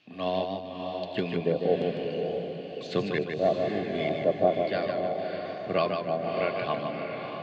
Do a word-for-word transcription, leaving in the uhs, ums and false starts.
น้อมจึงได้องค์สมเด็จพระผู้มีพระภาคเจ้าพร้อมพระธรรม